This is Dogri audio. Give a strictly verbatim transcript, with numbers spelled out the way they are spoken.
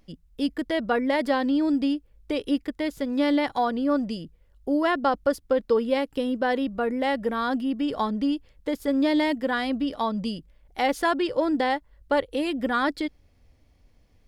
इक ते बडलै जानी होंदी ते इक ते संञै'लै औनी होंदी उ'ऐ बापस परतोइयै केईं बारी बडलै ग्रांऽ गी बी औंदी ते संञै'लै ग्राएं बी औंदी ऐसा बी होंदा ऐ पर एह् ग्रांऽ च